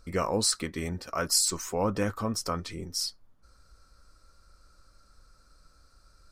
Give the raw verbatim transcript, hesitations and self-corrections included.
ausgedehnt als zuvor der Konstantins.